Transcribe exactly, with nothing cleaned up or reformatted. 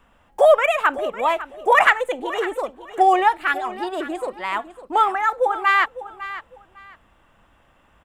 กูไม่ได้ทำผิดเว้ยกูทำในสิ่งที่ดีที่สุดกูเลือกทางออกที่ดีที่สุดแล้วมึงไม่ต้องพูดมาก